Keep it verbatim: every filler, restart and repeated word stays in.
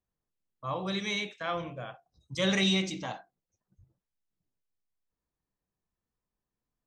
बाहुबली में एक था उनका, जल रही है चिता।